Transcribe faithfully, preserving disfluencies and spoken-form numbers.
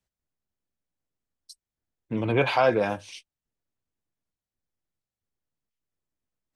من غير حاجة يعني.